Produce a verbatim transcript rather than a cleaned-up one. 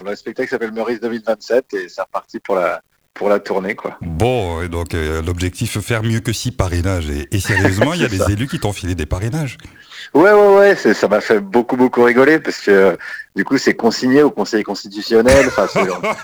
Le spectacle s'appelle Meurice deux mille vingt-sept et c'est reparti pour la, pour la tournée, quoi. Bon, et donc euh, l'objectif, faire mieux que six parrainages. Et, et sérieusement, il y a des ça. élus qui t'ont filé des parrainages. Ouais, ouais, ouais, c'est, ça m'a fait beaucoup, beaucoup rigoler parce que euh, du coup, c'est consigné au Conseil constitutionnel. Enfin, c'est,